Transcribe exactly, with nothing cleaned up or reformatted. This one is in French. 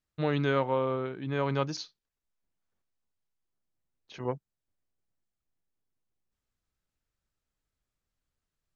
Au moins une heure, euh, une heure, une heure dix, tu vois.